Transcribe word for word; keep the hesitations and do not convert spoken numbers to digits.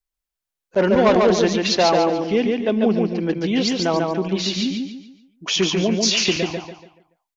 rnu ɣer wazal yesɛa ungal ammud n tmedyezt neɣ n tullist, deg usegmu n tsekla.